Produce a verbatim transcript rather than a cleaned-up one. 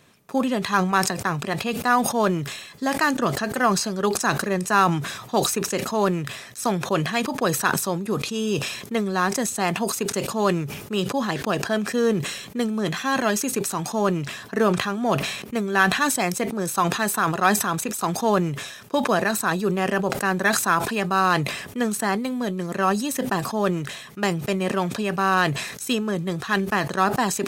ผู้ที่เดินทางมาจากต่างประเทศเก้าคนและการตรวจคัดกรองเชิงรุกจากเรือนจำหกสิบเจ็ดคนส่งผลให้ผู้ป่วยสะสมอยู่ที่ หนึ่งล้านเจ็ดแสนหกสิบเจ็ด คนมีผู้หายป่วยเพิ่มขึ้น หนึ่งพันห้าร้อยสี่สิบสอง คนรวมทั้งหมด หนึ่งล้านห้าแสนเจ็ดหมื่นสองพันสามร้อยสามสิบสอง คนผู้ป่วยรักษาอยู่ในระบบการรักษาพยาบาล หนึ่งแสนหนึ่งหมื่นหนึ่งร้อยยี่สิบแปด คนแบ่งเป็นในโรงพยาบาล สี่หมื่นหนึ่งพันแปดร้อยแปดสิบ